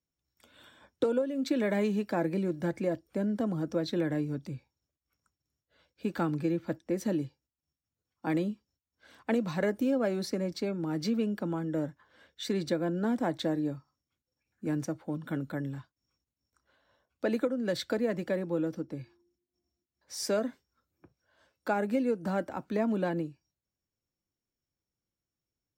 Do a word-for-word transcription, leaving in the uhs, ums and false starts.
टोलोलिंगची लढाई ही कारगिल युद्धातली अत्यंत महत्त्वाची लढाई होती. ही कामगिरी फत्ते झाली आणि आणि भारतीय वायुसेनेचे माजी विंग कमांडर श्री जगन्नाथ आचार्य यांचा फोन खणखणला. पलीकडून लष्करी अधिकारी बोलत होते. सर, कारगिल युद्धात आपल्या मुलांनी